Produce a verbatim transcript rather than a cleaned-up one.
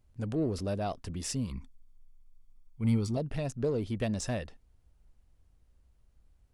The bull was led out to be seen. When he was led past Billy, he bent his head.